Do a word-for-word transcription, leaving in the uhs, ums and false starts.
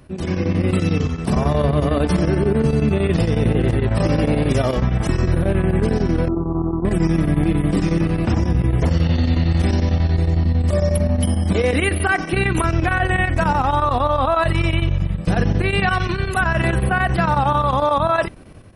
आज मेरे पिया घर तेरी सखी मंगल गौरी धरती अंबर सजा